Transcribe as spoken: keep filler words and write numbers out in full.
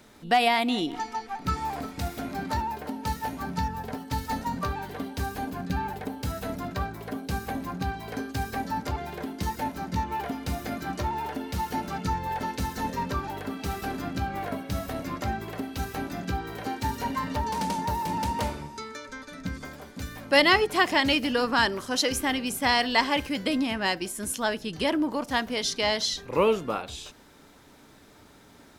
بياني. بەناوی تاکانەی دلۆڤان خۆشەویستانی بیسار لە هەر کوێ دەنگێمە بیستن سڵاوێکی گەرم و گۆڕتان پێشکەش ڕۆژ باش.